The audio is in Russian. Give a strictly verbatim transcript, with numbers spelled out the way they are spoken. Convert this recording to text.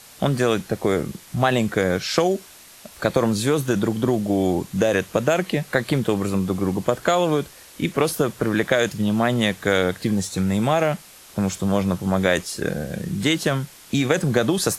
Он делает такое маленькое шоу, в котором звезды друг другу дарят подарки, каким-то образом друг друга подкалывают и просто привлекают внимание к активностям Неймара, потому что можно помогать детям. И в этом году